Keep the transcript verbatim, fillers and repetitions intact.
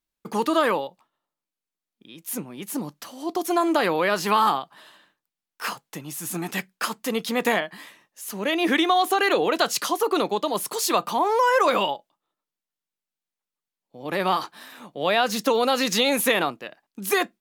ことだよ。いつもいつも唐突なんだよ親父は。勝手に進めて勝手に決めて、それに振り回される俺たち家族のことも少しは考えろよ。俺は親父と同じ人生なんて絶